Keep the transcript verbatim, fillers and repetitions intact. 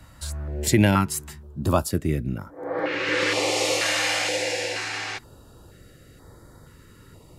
třináct dvacet jedna.